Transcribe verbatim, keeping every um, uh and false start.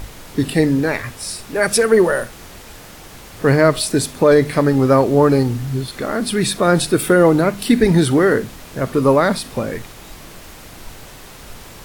became gnats. Gnats everywhere. Perhaps this plague coming without warning is God's response to Pharaoh not keeping his word after the last plague.